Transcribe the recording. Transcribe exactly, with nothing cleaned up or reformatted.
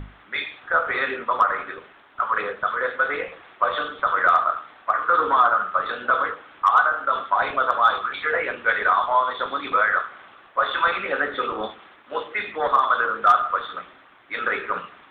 மிக்க பேரின்பம் அடைகிறோம். நம்முடைய தமிழ் என்பதே பசுந்தமிழாக பண்டொருமாறன் பசுந்தமிழ் ஆனந்தம் பாய்மதமாய் விழிகிட எங்களில் ராமானுஜமுனி வேழம். பசுமைன்னு எதை சொல்லுவோம்? முத்தி போகாமல் இருந்தால் பசுமை. இன்றைக்கும்